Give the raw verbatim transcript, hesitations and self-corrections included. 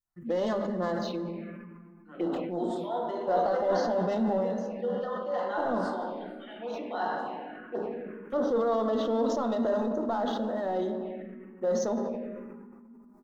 bem alternativo. E, Ah, tipo, o som dele já tá com um som bem ruim, assim. Tinha que alternar o Não, som, né? Não é bom demais. não, provavelmente o orçamento era muito baixo, né? Aí deve ser um